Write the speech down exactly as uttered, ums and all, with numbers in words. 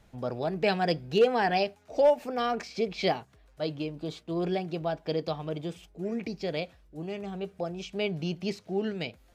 Number one पे हमारा game आ रहा है खौफनाक शिक्षा। भाई गेम के स्टोरी लाइन की बात करें तो हमारी जो स्कूल टीचर है उन्होंने हमें पनिशमेंट दी थी स्कूल में,